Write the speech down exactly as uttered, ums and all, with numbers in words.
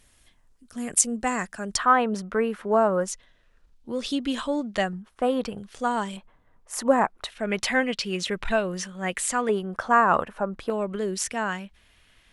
Glancing back on time's brief woes, will he behold them fading fly, swept from eternity's repose like sullying cloud from pure blue sky?